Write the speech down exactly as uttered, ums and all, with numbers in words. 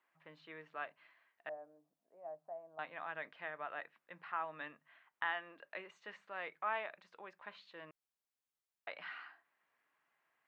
and she was like, um, you know, saying like, you know, I don't care about like empowerment, and it's just like I just always question. Like,